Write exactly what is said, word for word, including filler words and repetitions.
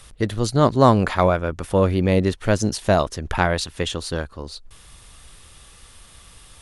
It was not long, however, before he made his presence felt in Paris official circles.